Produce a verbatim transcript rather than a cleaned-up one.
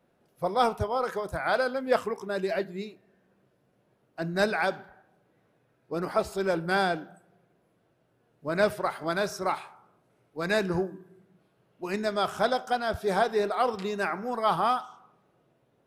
فالله تبارك وتعالى لم يخلقنا لأجل أن نلعب ونحصل المال ونفرح ونسرح ونلهو، وإنما خلقنا في هذه الأرض لنعمرها